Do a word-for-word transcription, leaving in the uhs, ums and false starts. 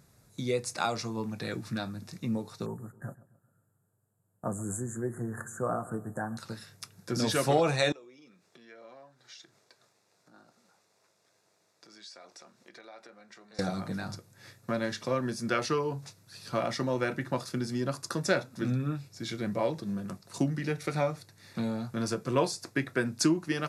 Jetzt auch schon, wo wir den aufnehmen, im Oktober. Ja. Also das ist wirklich schon auch ein bisschen bedenklich. Das noch ist aber vor Halloween. Ja, das stimmt. Das ist seltsam. In den Läden, wenn schon... Ja, genau. So. Ich meine, ist klar, wir sind auch schon... Ich habe auch schon mal Werbung gemacht für ein Weihnachtskonzert. Weil mhm. es ist ja dann bald und wir haben noch kaum Billett verkauft. Ja. Wenn es jemand hört, Big Band Zug, Weihnachts